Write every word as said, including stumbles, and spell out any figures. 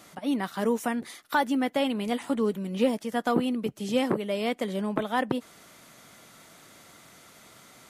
أربعين خروفا قادمتين من الحدود من جهة تطاوين باتجاه ولايات الجنوب الغربي